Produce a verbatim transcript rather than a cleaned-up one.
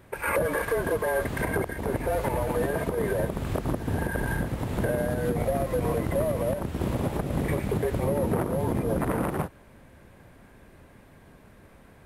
And I think about six to seven on the S-Way then. And I'm in Lugana, just a bit north of Walsall.